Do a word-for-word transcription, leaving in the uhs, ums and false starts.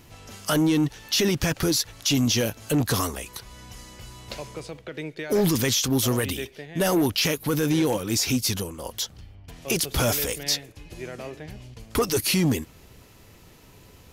onion, chili peppers, ginger and garlic. All the vegetables are ready. Now we'll check whether the oil is heated or not. It's perfect. Put the cumin